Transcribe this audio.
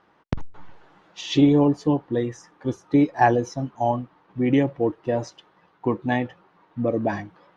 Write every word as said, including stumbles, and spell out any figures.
She also plays Christy Allison on video podcast Goodnight Burbank.